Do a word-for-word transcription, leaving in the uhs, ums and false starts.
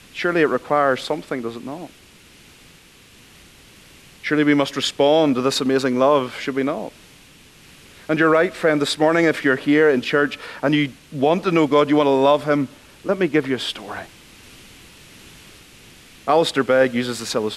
Surely it requires something, does it not? Surely we must respond to this amazing love, should we not? And you're right, friend, this morning if you're here in church and you want to know God, you want to love him, let me give you a story. Alistair Begg uses this illustration.